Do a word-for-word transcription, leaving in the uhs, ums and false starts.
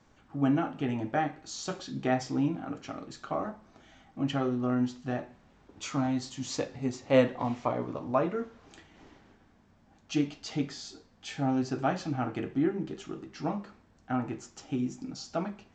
when not getting it back, sucks gasoline out of Charlie's car. When Charlie learns that, tries to set his head on fire with a lighter. Jake takes Charlie's advice on how to get a beer and gets really drunk. Alan gets tased in the stomach.